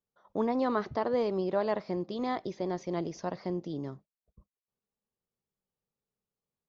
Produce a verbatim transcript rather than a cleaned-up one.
Un año más tarde emigró a la Argentina y se nacionalizó argentino.